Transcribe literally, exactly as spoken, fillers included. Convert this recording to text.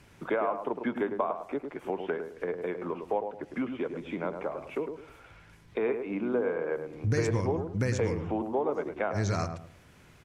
più che altro, più che il basket, che forse è, è lo sport che più si avvicina al calcio, è il eh, baseball, baseball. E il football americano. Esatto.